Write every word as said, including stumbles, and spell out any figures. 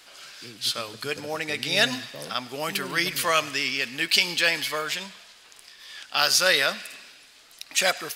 So, good morning again. I'm going to read from the New King James Version, Isaiah chapter